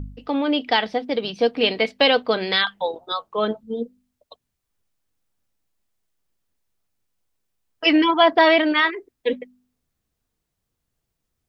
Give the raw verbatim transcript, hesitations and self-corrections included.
Comunicarse al servicio de clientes, pero con Apple, no con... Pues no vas a ver nada.